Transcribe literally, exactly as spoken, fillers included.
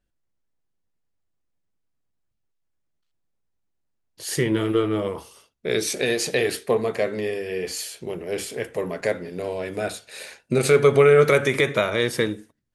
Sí, no, no, no. Es, es, es Paul McCartney, es, bueno, es, es Paul McCartney, no hay más. No se le puede poner otra etiqueta, es él.